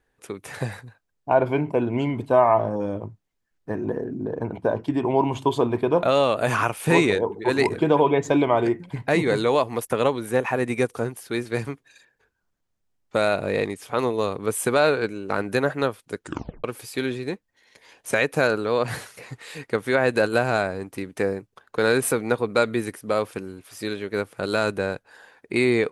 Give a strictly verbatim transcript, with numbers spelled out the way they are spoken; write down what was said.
توت. عارف انت الميم بتاع آه، ال... ال... انت اكيد الامور مش توصل لكده. اه هو حرفيا بيقول ك- لي. كده هو جاي يسلم عليك. ايوه اللي هو هم استغربوا ازاي الحاله دي جت قناه السويس، فاهم؟ فيعني سبحان الله. بس بقى اللي عندنا احنا في دك- الفسيولوجي دي ساعتها اللي هو كان في واحد قال لها انت بت... كنا لسه بناخد بقى بيزكس بقى في الفسيولوجي وكده، فقال لها ده ايه